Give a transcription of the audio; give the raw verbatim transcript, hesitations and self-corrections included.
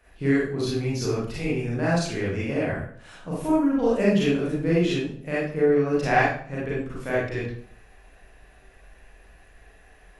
Here was a means of obtaining the mastery of the air. A formidable engine of invasion and aerial attack had been perfected.